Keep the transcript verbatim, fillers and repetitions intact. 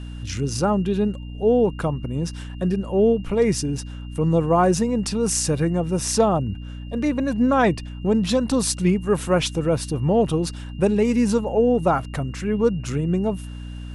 which resounded in all companies and in all places, from the rising until the setting of the sun. And even at night, when gentle sleep refreshed the rest of mortals, the ladies of all that country were dreaming of